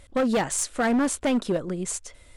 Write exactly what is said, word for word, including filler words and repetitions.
Well, yes, for I must thank you at least.